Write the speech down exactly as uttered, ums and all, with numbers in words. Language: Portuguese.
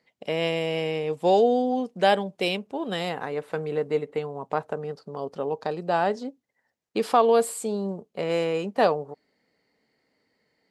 Eh, vou dar um tempo, né, aí a família dele tem um apartamento numa outra localidade, e falou assim, eh, então